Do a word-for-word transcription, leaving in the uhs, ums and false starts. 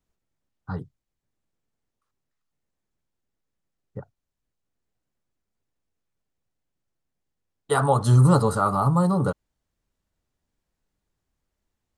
はい。いや、いやもう十分だと思うんですよ。あの、あんまり飲んだら